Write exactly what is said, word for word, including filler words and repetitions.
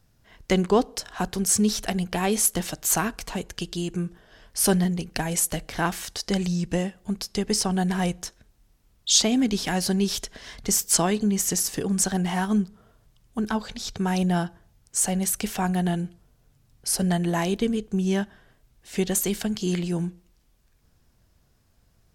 Denn Gott hat uns nicht einen Geist der Verzagtheit gegeben, sondern den Geist der Kraft, der Liebe und der Besonnenheit. Schäme dich also nicht des Zeugnisses für unseren Herrn und auch nicht meiner, seines Gefangenen, sondern leide mit mir für das Evangelium.